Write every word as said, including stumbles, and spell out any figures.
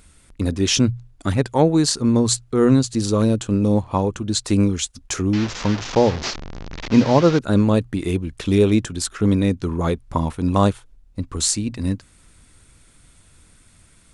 In addition, I had always a most earnest desire to know how to distinguish the true from the false, in order that I might be able clearly to discriminate the right path in life and proceed in it.